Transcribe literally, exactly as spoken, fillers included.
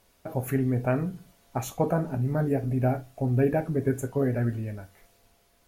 Bestelako filmetan, askotan animaliak dira kondairak betetzeko erabilienak.